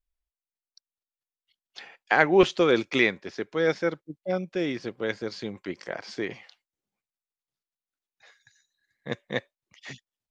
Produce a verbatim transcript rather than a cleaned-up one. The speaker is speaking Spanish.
A gusto del cliente, se puede hacer picante y se puede hacer sin picar, sí.